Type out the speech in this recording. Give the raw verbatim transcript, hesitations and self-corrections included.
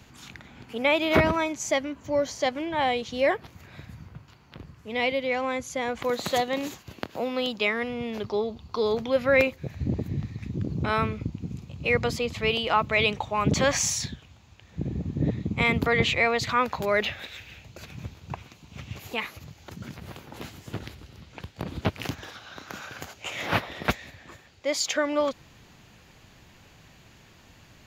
United Airlines seven four seven uh, here. United Airlines seven four seven. Only Darren in the Globe, Globe livery. Um, Airbus A three eighty operating Qantas. And British Airways Concorde. Yeah. This terminal